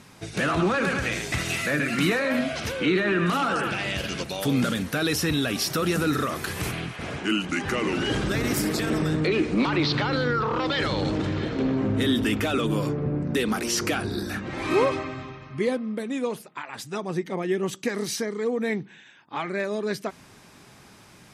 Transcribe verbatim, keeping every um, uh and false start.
De la muerte, del bien y del mal. Fundamentales en la historia del rock. El Decálogo. El Mariscal Romero. El Decálogo de Mariscal. Uh, bienvenidos a las damas y caballeros que se reúnen alrededor de esta